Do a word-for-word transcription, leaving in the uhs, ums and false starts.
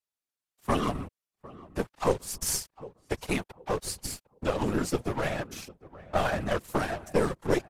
from the hosts, the camp hosts, the owners of the ranch, uh, and their friends. They're a great